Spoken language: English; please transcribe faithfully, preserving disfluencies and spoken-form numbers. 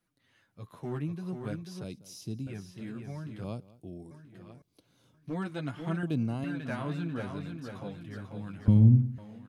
According to the website city of dearborn dot org, more than one hundred nine thousand residents call Dearborn home,